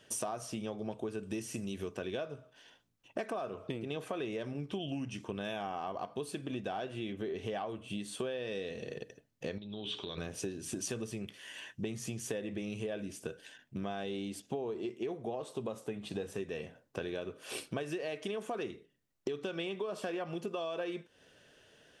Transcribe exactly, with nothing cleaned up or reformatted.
pensasse em alguma coisa desse nível, tá ligado? É claro, que Sim. nem eu falei, é muito lúdico, né? A, a possibilidade real disso é, é minúscula, né? Se- se- Sendo assim, bem sincero e bem realista. Mas, pô, e- eu gosto bastante dessa ideia, tá ligado? Mas é que nem eu falei, eu também gostaria muito da hora ir